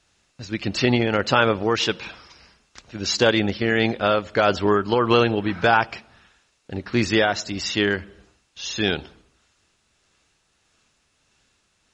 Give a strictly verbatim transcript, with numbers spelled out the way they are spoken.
As we continue in our time of worship through the study and the hearing of God's Word, Lord willing, we'll be back in Ecclesiastes here soon.